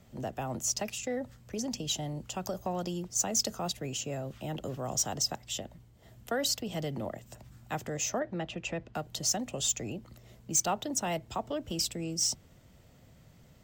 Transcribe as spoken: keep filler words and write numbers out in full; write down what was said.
that balance texture, presentation, chocolate quality, size-to-cost ratio, and overall satisfaction. First, we headed north. After a short metro trip up to Central Street, we stopped inside Poplar Pastries